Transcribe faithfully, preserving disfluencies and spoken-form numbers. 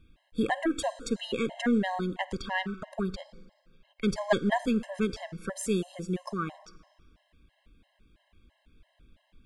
He undertook to be at Durnmelling at the time appointed, and to let nothing prevent him from seeing his new client.